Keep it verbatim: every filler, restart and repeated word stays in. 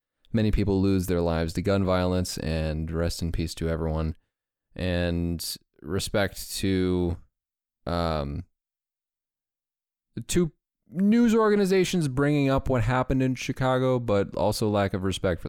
Many people lose their lives to gun violence, and rest in peace to everyone. And respect to um, two news organizations bringing up what happened in Chicago, but also lack of respect for